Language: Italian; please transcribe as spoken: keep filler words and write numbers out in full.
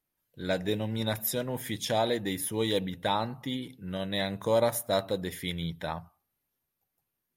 La denominazione ufficiale dei suoi abitanti non è ancora stata definita.